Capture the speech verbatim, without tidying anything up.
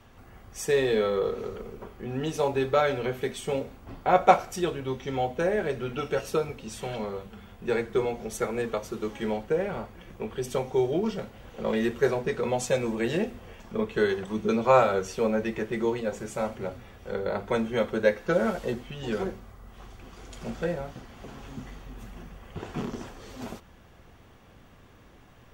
C'est euh, une mise en débat, une réflexion à partir du documentaire et de deux personnes qui sont euh, directement concernées par ce documentaire. Donc Christian Caurouge, alors il est présenté comme ancien ouvrier, donc euh, il vous donnera, si on a des catégories assez simples, euh, un point de vue un peu d'acteur, et puis... Euh, montrez, hein.